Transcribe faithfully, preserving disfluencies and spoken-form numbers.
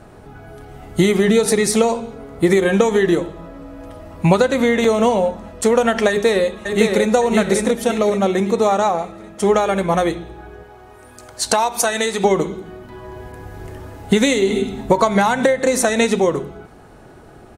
ఈ వీడియో సిరీస్లో ఇది రెండో వీడియో. మొదటి వీడియోను చూడనట్లయితే ఈ క్రింద ఉన్న డిస్క్రిప్షన్లో ఉన్న లింక్ ద్వారా చూడాలని మనవి. స్టాప్ సైనేజ్ బోర్డు, ఇది ఒక మ్యాండేటరీ సైనేజ్ బోర్డు.